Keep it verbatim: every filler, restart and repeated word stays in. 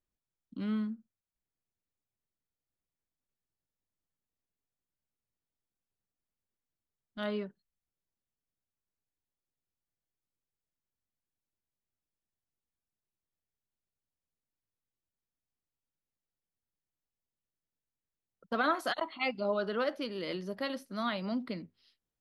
امم. ايوه. طب انا هسألك حاجة، هو دلوقتي ال- الذكاء الاصطناعي ممكن